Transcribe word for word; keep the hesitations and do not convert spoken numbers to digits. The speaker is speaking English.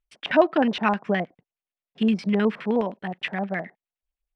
choke on chocolate. He's no fool, that Trevor.